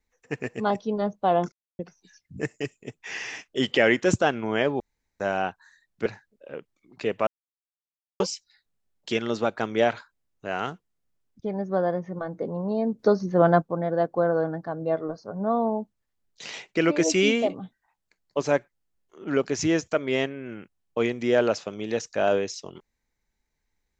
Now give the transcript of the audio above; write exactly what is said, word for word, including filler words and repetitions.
Máquinas para hacer ejercicio. Y que ahorita está nuevo. O sea, ¿qué pasa? ¿Quién los va a cambiar? ¿Verdad? ¿Quién les va a dar ese mantenimiento? Si se van a poner de acuerdo en cambiarlos o no. Que lo sí, que sí, o sea, lo que sí es también, hoy en día las familias cada vez son